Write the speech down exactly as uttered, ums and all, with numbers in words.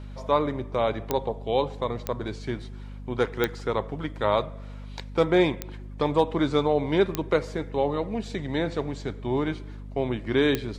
capacidade limitada e protocolos que estarão estabelecidos no decreto que será publicado. Também estamos autorizando o aumento do percentual em alguns segmentos, em alguns setores, como igrejas,